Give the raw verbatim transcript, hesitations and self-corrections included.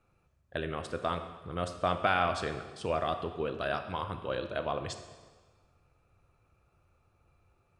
Eli me ostetaan, no me ostetaan pääosin suoraan tukuilta ja maahantuojilta ja valmistajilta.